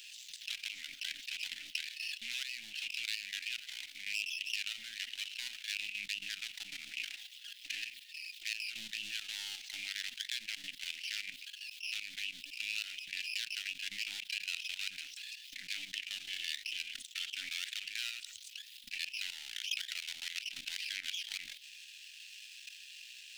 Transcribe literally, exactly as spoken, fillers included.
No hay un futuro inmediato, ni siquiera a medio plazo, en un viñedo como el mío. ¿eh? Es un viñedo, como digo, pequeño. Mi producción son veinte, unas dieciocho, veinte mil botellas al año de un vino de, que pretendo de calidad. De hecho, he sacado buenas puntuaciones cuando